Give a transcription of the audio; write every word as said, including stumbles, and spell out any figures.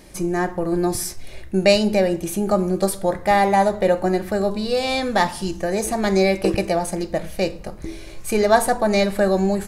Cocinar por unos veinte a veinticinco minutos por cada lado, pero con el fuego bien bajito. De esa manera el queque te va a salir perfecto. Si le vas a poner el fuego muy